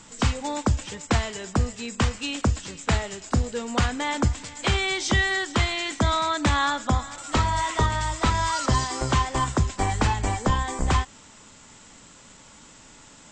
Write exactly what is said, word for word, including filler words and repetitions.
Je fais le boogie boogie, je fais le tour de moi-même et je vais en avant. La la la la la la la la la la.